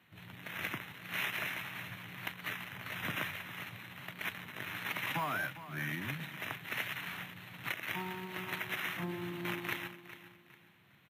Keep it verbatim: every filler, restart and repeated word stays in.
Quiet, please.